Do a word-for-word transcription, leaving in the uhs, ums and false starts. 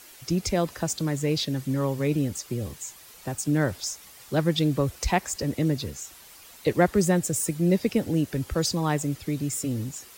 detailed customization of neural radiance fields, that's N E R Fs, leveraging both text and images. It represents a significant leap in personalizing three D scenes,